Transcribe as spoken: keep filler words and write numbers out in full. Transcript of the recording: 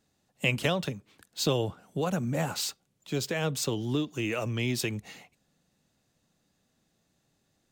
and counting. So what a mess. Just absolutely amazing.